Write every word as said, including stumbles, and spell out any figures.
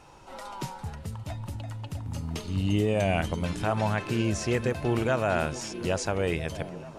Yeah, comenzamos aquí siete pulgadas, ya sabéis, este